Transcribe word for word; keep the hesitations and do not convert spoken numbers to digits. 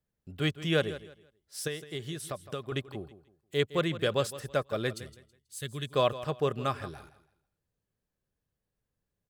ଦ୍ୱିତୀୟରେ, ସେ ଏହି ଶବ୍ଦଗୁଡ଼ିକୁ ଏପରି ବ୍ୟବସ୍ଥିତ କଲେ ଯେ ସେଗୁଡ଼ିକ ଅର୍ଥପୂର୍ଣ୍ଣ ହେଲା ।